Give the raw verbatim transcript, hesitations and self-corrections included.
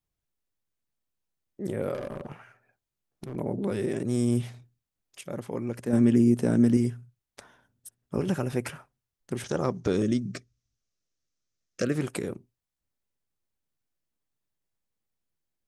يا انا والله يعني مش عارف اقول لك تعمل ايه تعمل ايه. اقول لك على فكرة، انت مش بتلعب ليج؟ انت ليفل كام؟